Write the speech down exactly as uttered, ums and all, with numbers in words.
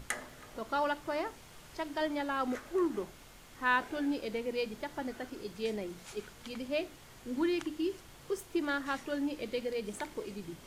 to Kaolack koya caggal ñalawma ɓulɗo ha tolni e degré ji capanɗe tati e jeenayi e yiɗi he nguureki ki ustima ha tolni e degré ji sappo e ɗiɗi